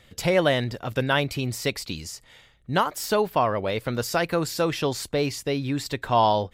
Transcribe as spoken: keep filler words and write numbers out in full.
tail end of the nineteen sixties, not so far away from the psychosocial space they used to call